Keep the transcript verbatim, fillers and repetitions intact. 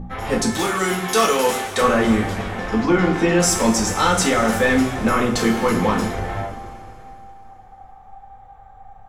Head to blue room dot org dot a u. The Blue Room Theatre sponsors R T R F M ninety-two point one.